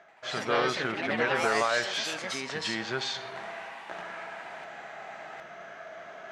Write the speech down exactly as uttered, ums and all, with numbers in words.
To those who have committed their lives to Jesus.